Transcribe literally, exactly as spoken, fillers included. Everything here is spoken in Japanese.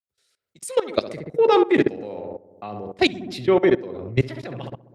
いつの間にか鉄鋼弾ベルトと、あの、対地上ベルトがめちゃくちゃま